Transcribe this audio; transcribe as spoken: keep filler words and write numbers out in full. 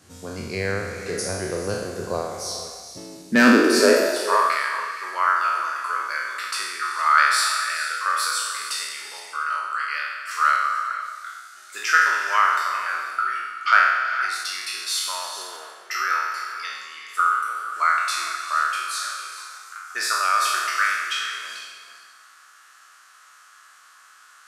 when the air gets under the lip of the glass. Now that the siphon is broken, the water level in the grow bed will continue to rise, and the process will continue over and over again forever. The trickling water coming out of the green pipe is due to the small hole drilled in the vertical black tube prior to assembly. This allows for drainage in the